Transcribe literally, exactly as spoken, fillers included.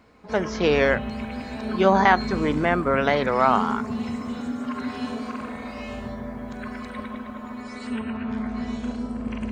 Happens here, you'll have to remember later on.